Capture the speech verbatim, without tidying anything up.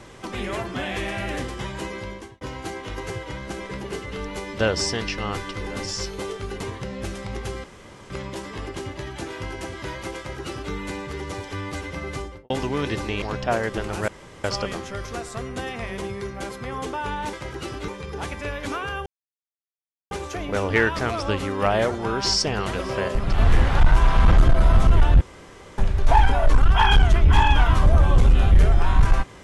The Ascension to us. All the wounded knee more tired than the rest of them. Well, here comes the Uriah Wurst sound effect.